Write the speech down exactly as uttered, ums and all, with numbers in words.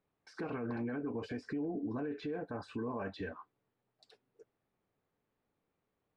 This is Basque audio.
Ezkerraldean geratuko zaizkigu Udaletxea eta Zuloaga etxea.